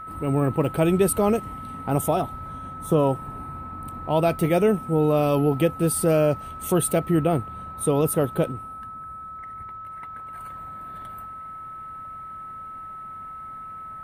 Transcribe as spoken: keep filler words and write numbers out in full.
and we're going to put a cutting disc on it and a file. So all that together, we'll uh, we'll get this uh, first step here done. So let's start cutting.